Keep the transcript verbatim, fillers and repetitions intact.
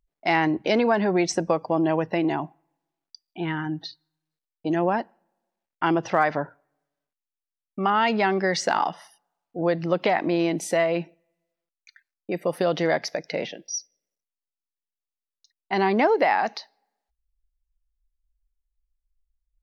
And anyone who reads the book will know what they know. And you know what? I'm a thriver. My younger self would look at me and say, you fulfilled your expectations. And I know that